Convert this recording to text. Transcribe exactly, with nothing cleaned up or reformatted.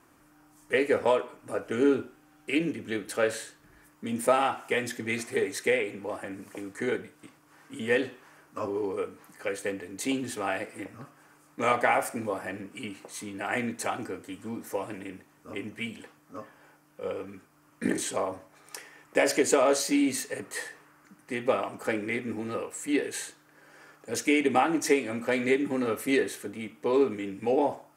Begge hold var døde, inden de blev tres. Min far ganske vist her i Skagen, hvor han blev kørt ihjel på øh, Christian den tiendes vej en mørk aften, hvor han i sine egne tanker gik ud foran en, en bil. Øhm, så der skal så også siges, at det var omkring nitten firs. Der skete mange ting omkring nitten firs, fordi både min mor